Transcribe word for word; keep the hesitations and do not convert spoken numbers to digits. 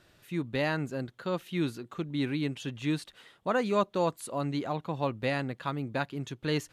Few bans and curfews could be reintroduced. What are your thoughts on the alcohol ban coming back into place?